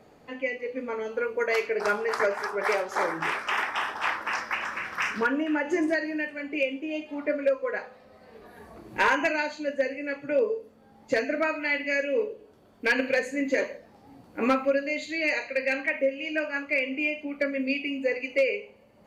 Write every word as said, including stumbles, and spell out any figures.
అని చెప్పి మనందరం కూడా ఇక్కడ గమనించాల్సినటువంటి అవసరం ఉంది. మొన్న మధ్య జరిగినటువంటి ఎన్డీఏ కూటమిలో కూడా ఆంధ్ర రాష్ట్రంలో జరిగినప్పుడు చంద్రబాబు నాయుడు గారు నన్ను ప్రశ్నించారు, అమ్మ పురంధేశ్వరి, అక్కడ కనుక ఢిల్లీలో కనుక ఎన్డీఏ కూటమి మీటింగ్ జరిగితే